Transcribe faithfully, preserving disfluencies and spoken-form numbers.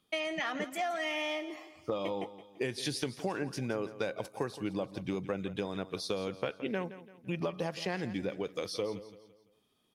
I'm a Dylan. So it's just important to note that, of course, we'd love to do a Brenda Dylan episode, but, you know, we'd love to have Shannon do that with us. So